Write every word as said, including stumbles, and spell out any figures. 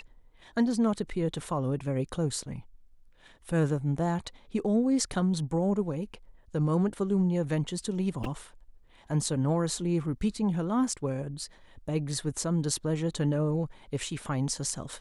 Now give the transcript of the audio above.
and does not appear to follow it very closely. Further than that, he always comes broad awake the moment Volumnia ventures to leave off, and sonorously repeating her last words, begs with some displeasure to know if she finds herself